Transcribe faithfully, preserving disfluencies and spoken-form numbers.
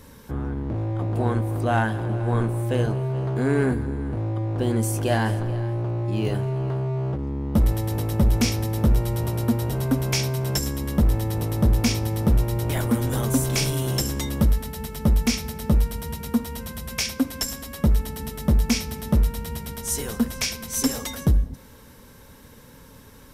I wanna fly, I wanna feel, mm, up in the sky, yeah. Silk, silk.